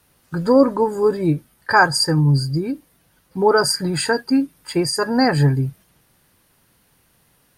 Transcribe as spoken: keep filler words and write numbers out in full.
Kdor govori, kar se mu zdi, mora slišati, česar ne želi.